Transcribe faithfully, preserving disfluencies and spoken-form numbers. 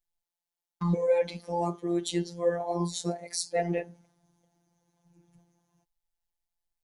Theoretical approaches were also expanded.